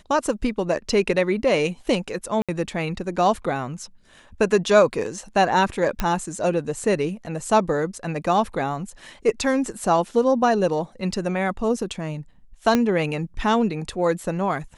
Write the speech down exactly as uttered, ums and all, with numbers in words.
Lots of people that take it every day think it's only the train to the golf grounds. But the joke is that after it passes out of the city and the suburbs and the golf grounds, it turns itself little by little into the Mariposa train, thundering and pounding towards the north.